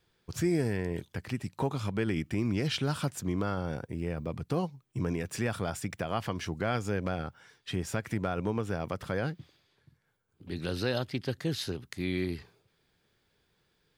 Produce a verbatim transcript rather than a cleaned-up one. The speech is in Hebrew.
הוציא תקליטי כל כך הרבה לעיתים, יש לחץ ממה יהיה הבא בתור? אם אני אצליח להשיג את הרף המשוגע הזה שהשגתי באלבום הזה, אהבת חיי? בגלל זה יעתי את הכסף, כי